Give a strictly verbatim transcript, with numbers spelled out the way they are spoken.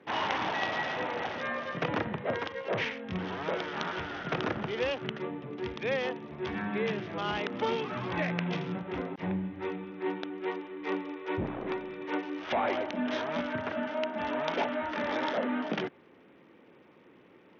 See this? This is my boomstick. Fight.